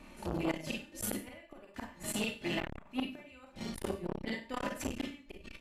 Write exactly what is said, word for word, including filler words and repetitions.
Sobre la chip se debe colocar siempre la parte inferior sobre un plato recipiente